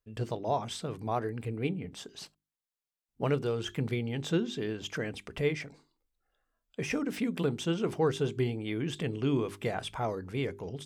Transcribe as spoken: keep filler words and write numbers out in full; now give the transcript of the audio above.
to the loss of modern conveniences. One of those conveniences is transportation. I showed a few glimpses of horses being used in lieu of gas-powered vehicles